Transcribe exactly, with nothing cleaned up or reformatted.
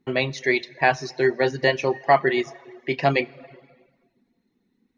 Main Street passes through residential properties, becoming